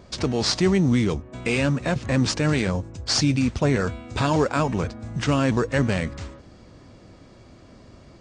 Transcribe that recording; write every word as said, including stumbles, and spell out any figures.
adjustable steering wheel, A M F M stereo, C D player, power outlet, driver airbag.